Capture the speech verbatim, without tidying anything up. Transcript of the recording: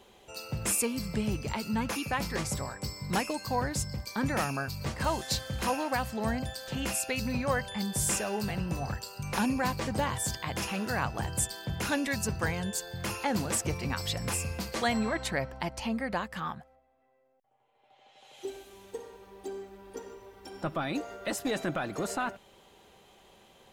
Save big at Nike Factory Store. Michael Kors, Under Armour, Coach, Polo Ralph Lauren, Kate Spade New York, and so many more. Unwrap the best at Tanger Outlets. Hundreds of brands, endless gifting options. Plan your trip at tanger dot com. तपाईं SPS नेपालीको साथ